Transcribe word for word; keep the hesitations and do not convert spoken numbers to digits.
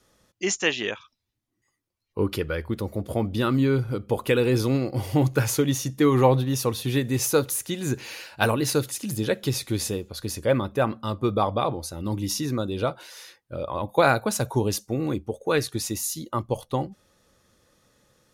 et stagiaire. Ok, bah écoute, on comprend bien mieux pour quelles raisons on t'a sollicité aujourd'hui sur le sujet des soft skills. Alors les soft skills, déjà, qu'est-ce que c'est ? Parce que c'est quand même un terme un peu barbare, bon c'est un anglicisme hein, déjà. Euh, en quoi, à quoi ça correspond et pourquoi est-ce que c'est si important ?